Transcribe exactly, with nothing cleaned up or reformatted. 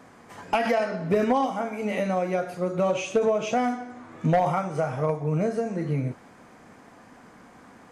اگر به ما هم این عنایت رو داشته باشن ما هم زهراگونه زندگی می‌کنیم.